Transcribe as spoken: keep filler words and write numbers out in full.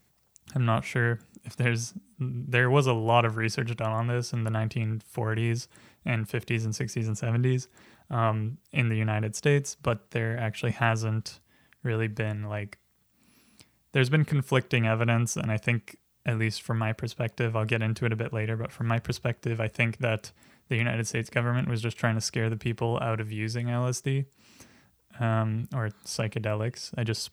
I'm not sure if there's, there was a lot of research done on this in the nineteen forties and fifties and sixties and seventies um, in the United States, but there actually hasn't really been like, there's been conflicting evidence. And I think, at least from my perspective, I'll get into it a bit later, but from my perspective, I think that the United States government was just trying to scare the people out of using L S D um, or psychedelics. I just